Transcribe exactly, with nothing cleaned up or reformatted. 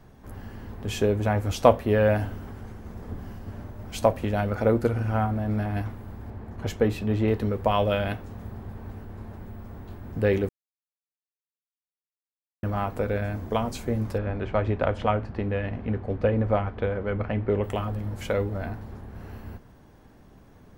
Dus uh, we zijn van stapje, stapje zijn we groter gegaan en uh, gespecialiseerd in bepaalde delen waar het uh, plaatsvindt. Uh, dus wij zitten uitsluitend in de, in de containervaart. Uh, we hebben geen bulklading of zo. Uh.